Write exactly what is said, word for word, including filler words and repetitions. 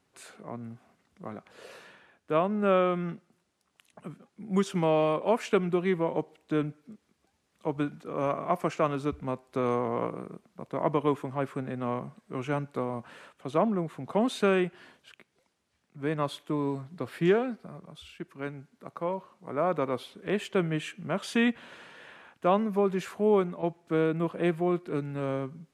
an voilà. Dann ähm, muss man abstimmen darüber, ob den ob et äh, averstanden sind mit, äh, mit der Aberufung von einer urgenter Versammlung vom Conseil. Wen hast du dafür? Das Schipperin d'accord. Voilà, da das erste mich. Merci. Dann wollte ich fragen, ob äh, noch ihr wollt ein äh,